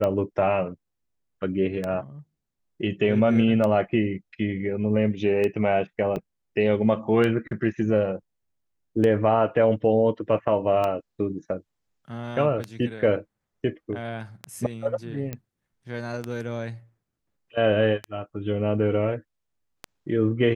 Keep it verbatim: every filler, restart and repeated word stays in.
pra lutar, pra guerrear. Ah, E tem uma doideira. mina lá que, que eu não lembro direito, mas acho que ela tem alguma coisa que precisa levar até um ponto pra salvar tudo, sabe? Ah, Aquela pode crer. típica, típico, É, sim, de historinha. Jornada do Herói. É, é, exato, Jornada do Herói. E os